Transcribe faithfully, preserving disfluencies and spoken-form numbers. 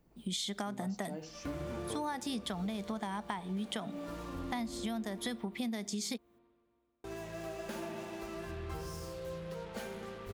与石膏等等。塑化剂种类多达百余种，但使用的最普遍的即是